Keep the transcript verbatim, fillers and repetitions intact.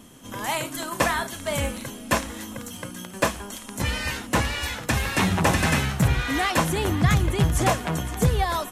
I ain't too proud to be. nineteen ninety-two